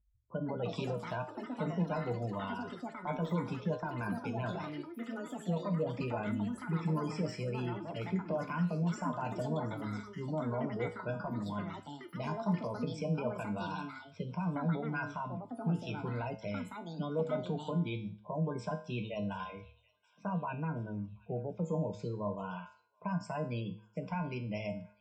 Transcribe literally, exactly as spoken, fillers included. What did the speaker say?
เพิ่นบ่ได้ขี่รถจักรเพิ่นคือว่าบ่ฮู้ว่าประชาชนที่เที่ยวทางนั้นเป็นแนวใดเกี่ยวกับเรื่องที่ว่าวิทยุเสียเสรีได้ติดต่อถามไปยังชาวบ้านจำนวนหนึ่งอยู่เมืองหนองบกแขวงขมวนได้รับคำตอบเป็นเสียงเดียวกันว่าเส้นทางหนองบกนาคำมีขี้ฝุ่นหลายแต่นอนรถบรรทุกขนดินของบริษัทจีนแล่นหลายชาวบ้านนั่งหนึ่งผู้บ่ประสงค์ออกสื่อว่าว่าทางซ้ายนี้เป็นทางดินแดง